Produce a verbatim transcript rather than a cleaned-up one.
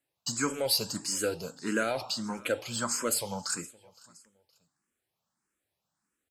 Si durement cet épisode, et la harpe y manqua plusieurs fois son entrée.